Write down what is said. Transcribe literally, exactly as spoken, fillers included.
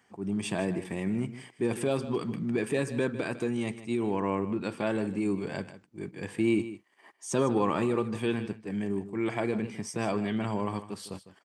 ودي مش عادي، فاهمني؟ بيبقى في أسباب بيبقى في أسباب بقى تانية كتير ورا ردود أفعالك دي، وبيبقى بيبقى في سبب ورا أي رد فعل أنت بتعمله، وكل حاجة بنحسها أو نعملها وراها قصة.